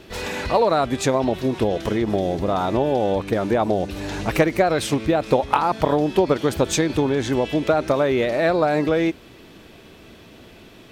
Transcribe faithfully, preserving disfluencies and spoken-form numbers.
Allora, dicevamo appunto primo brano che andiamo a caricare sul piatto A pronto per questa centounesima puntata. Lei è Elle Langley.